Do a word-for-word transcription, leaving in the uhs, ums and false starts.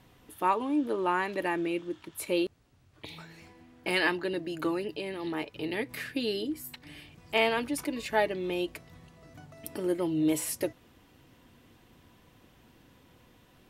following the line that I made with the tape, and I'm going to be going in on my inner crease, and I'm just going to try to make a little mystical